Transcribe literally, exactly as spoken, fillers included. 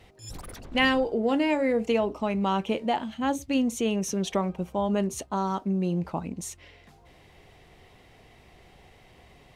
Now, one area of the altcoin market that has been seeing some strong performance are meme coins.